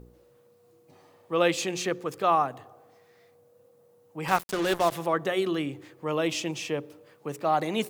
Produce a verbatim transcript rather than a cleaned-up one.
relationship with God. We have to live off of our daily relationship with God. Any,